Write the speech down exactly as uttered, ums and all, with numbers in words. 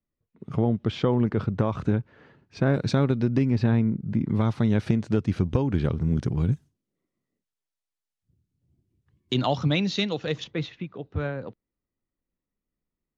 gewoon persoonlijke gedachten. Zou, zouden er dingen zijn die, waarvan jij vindt dat die verboden zouden moeten worden? In algemene zin of even specifiek op... Uh, op...